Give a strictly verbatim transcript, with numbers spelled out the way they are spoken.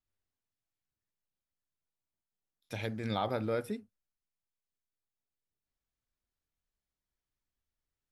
تحبي نلعبها دلوقتي؟